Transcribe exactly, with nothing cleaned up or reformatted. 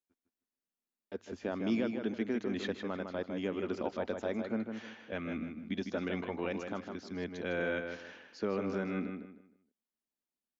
letztes Jahr mega gut entwickelt und ich schätze mal in der zweiten Liga würde das auch weiter zeigen können. Ähm, wie das dann mit dem Konkurrenzkampf ist mit äh, Sørensen,